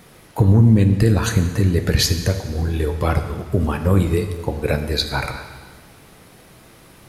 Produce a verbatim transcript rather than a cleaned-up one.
Comúnmente la gente le presenta como un leopardo humanoide con grandes garras.